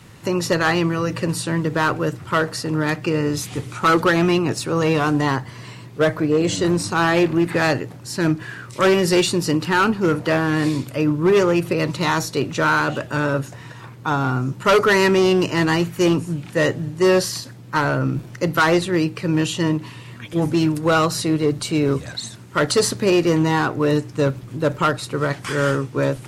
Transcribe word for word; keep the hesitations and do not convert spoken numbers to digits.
Things that I am really concerned about with Parks and Rec is the programming. It's really on that recreation side. We've got some organizations in town who have done a really fantastic job of um, programming, and I think that this um, advisory commission will be well suited to yes. participate in that with the, the Parks Director, with